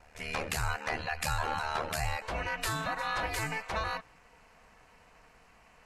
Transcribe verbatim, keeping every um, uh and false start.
ध्यान लगा वैकुंठ नारायण का।